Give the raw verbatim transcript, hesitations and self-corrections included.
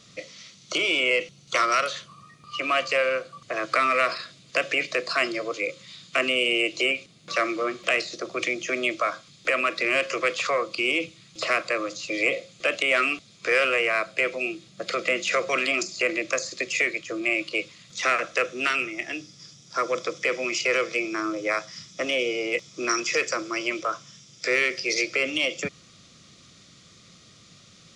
디 야가르 히마찰 강라 다피르테 타냐보리 아니 디 잠본 다이스도 고팅 주니바 뼈마드네 두바초기 차다버치 다디양 별야 빼봉 토텐 초콜링스 젤리 다스도 추기 중에기 차답낭네 안 하고도 빼봉 셰럽링 나야 아니 낭최 잠마임바 그 기릭베네